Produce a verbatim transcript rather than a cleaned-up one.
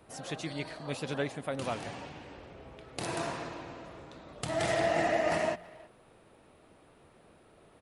Przeciwnik, myślę, że daliśmy fajną walkę.